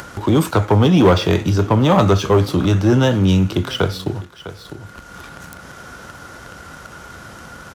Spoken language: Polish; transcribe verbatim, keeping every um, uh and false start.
Pokojówka pomyliła się i zapomniała dać ojcu jedyne miękkie krzesło.